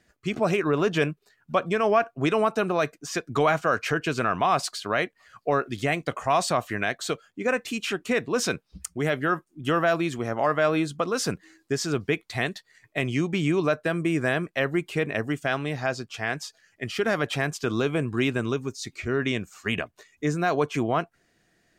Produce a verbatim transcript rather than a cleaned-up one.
People hate religion, but you know what? We don't want them to like sit, go after our churches and our mosques, right? Or yank the cross off your neck. So you got to teach your kid, listen, we have your, your values, we have our values, but listen, this is a big tent and you be you, let them be them. Every kid and every family has a chance and should have a chance to live and breathe and live with security and freedom. Isn't that what you want?